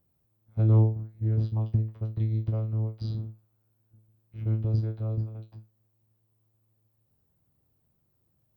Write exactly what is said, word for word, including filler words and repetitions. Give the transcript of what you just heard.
Hallo, hier ist Martin von Digital Notes. Schön, dass ihr da seid.